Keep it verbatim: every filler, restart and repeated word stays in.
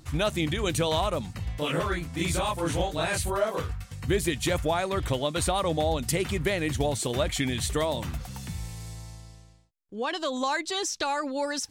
Nothing due until autumn. But hurry, these offers won't last forever. Visit Jeff Weiler Columbus Auto Mall and take advantage while selection is strong. One of the largest Star Wars